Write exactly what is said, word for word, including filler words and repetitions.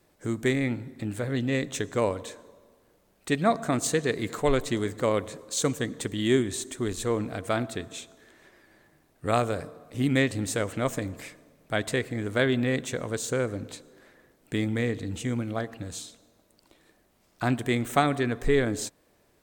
who being in very nature God, did not consider equality with God something to be used to his own advantage. Rather, he made himself nothing by taking the very nature of a servant, being made in human likeness. And being found in appearance